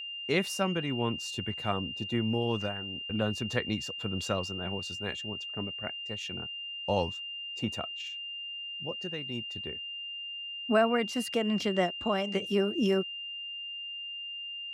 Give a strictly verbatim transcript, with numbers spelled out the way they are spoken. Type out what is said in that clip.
if somebody wants to become, to do more than learn some techniques for themselves and their horses, and they actually want to become a practitioner of T-Touch, what do they need to do? Well, we're just getting to that point that you, you